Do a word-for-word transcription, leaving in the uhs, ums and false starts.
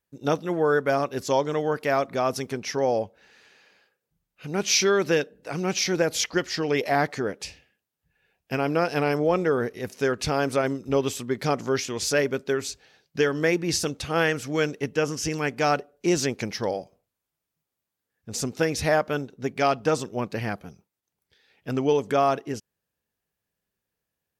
nothing to worry about. It's all going to work out. God's in control. I'm not sure that I'm not sure that's scripturally accurate. And I'm not, and I wonder if there are times, I know this would be controversial to say, but there's there may be some times when it doesn't seem like God is in control. And some things happen that God doesn't want to happen. And the will of God is